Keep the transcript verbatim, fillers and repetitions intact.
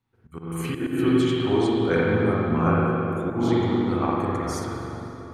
vierundvierzigtausenddreihundert Mal pro Sekunde abgetastet.